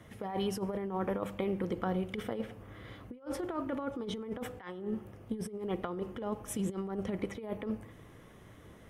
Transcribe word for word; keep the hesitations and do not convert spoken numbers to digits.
varies over an order of ten to the power eighty-five. We also talked about measurement of time using an atomic clock, cesium one thirty-three atom.